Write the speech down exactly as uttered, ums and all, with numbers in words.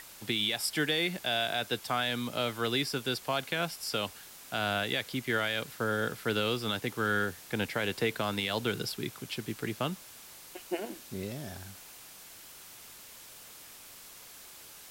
will be yesterday uh, at the time of release of this podcast. So uh, yeah, keep your eye out for, for those. And I think we're going to try to take on the Elder this week, which should be pretty fun. Mm-hmm. Yeah.